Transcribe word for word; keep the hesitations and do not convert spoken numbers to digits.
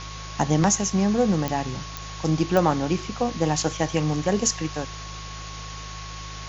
Además es miembro numerario, con diploma honorífico, de la Asociación Mundial de Escritores.